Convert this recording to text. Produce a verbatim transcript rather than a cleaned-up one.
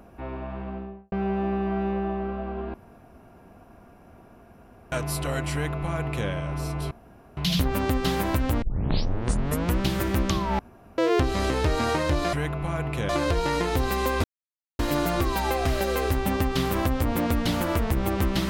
At Star Trek Podcast. Trek Podcast.